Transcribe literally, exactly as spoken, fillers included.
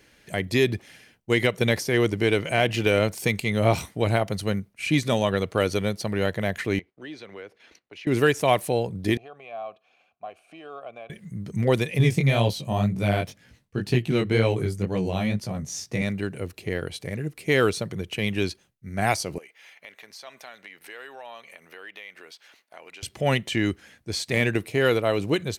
I did wake up the next day with a bit of agita, thinking, oh, what happens when she's no longer the president, somebody I can actually reason with. But she was very thoughtful, did hear me out. My fear, and that more than anything else on that particular bill, is the reliance on standard of care. Standard of care is something that changes massively and can sometimes be very wrong and very dangerous. I will just point to the standard of care that I was witness